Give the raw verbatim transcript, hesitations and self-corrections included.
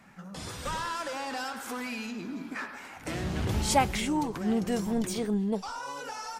Chaque jour, nous devons dire non.